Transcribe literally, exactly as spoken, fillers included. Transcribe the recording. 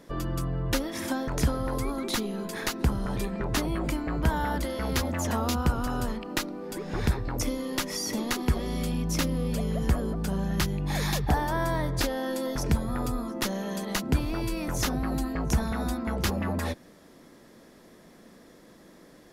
If I told you, but I'm thinking about it, it's hard to say to you, but I just know that I need some time alone.